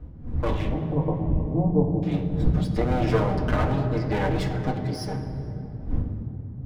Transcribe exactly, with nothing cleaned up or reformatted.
Z pustymi żołądkami i zbieraliśmy podpisy.